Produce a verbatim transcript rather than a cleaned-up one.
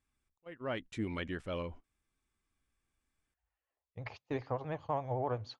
Quite right, too, my dear fellow. Ink tek orne hang orems.